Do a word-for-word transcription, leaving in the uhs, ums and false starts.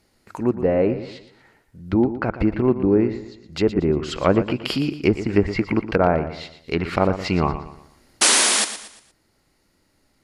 versículo dez do capítulo dois de Hebreus. Olha o que, que esse versículo traz. Ele fala assim, ó.